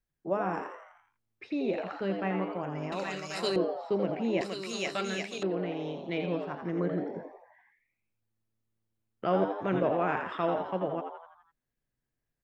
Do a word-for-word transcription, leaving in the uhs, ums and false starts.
ว่าพี่อะเคยไปมาก่อนแล้ว คือคือเหมือนพี่อะตอนนั้นพี่ดูในในโทรศัพท์ในมือถือแล้วมันบอกว่าเขาเขาบอกว่า